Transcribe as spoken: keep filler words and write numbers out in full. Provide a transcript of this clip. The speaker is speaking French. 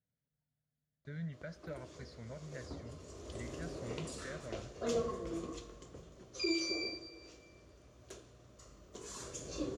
Devenu pasteur après son ordination, il exerce son ministère dans la rue.